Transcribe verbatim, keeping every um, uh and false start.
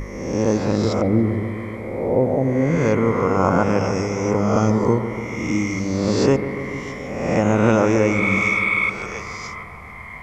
banco y no sé, ganar la vida y